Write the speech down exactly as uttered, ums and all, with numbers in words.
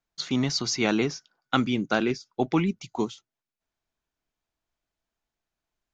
fines sociales, ambientales o políticos.